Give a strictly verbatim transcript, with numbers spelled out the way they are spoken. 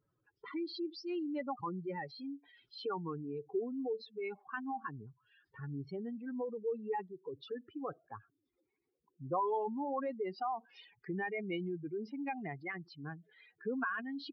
팔십 세임에도 건재하신 시어머니의 고운 모습에 환호하며 밤이 새는 줄 모르고 이야기꽃을 피웠다. 너무 오래돼서 그날의 메뉴들은 생각나지 않지만 그 많은 식